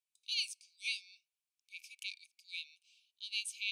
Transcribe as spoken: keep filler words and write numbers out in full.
It is grim. We could get with grim. On his head